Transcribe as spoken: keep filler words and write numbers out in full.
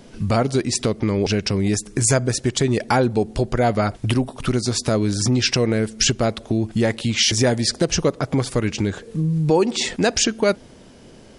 Bardzo istotną rzeczą jest zabezpieczenie albo poprawa dróg, które zostały zniszczone w przypadku jakichś zjawisk, na przykład atmosferycznych, bądź na przykład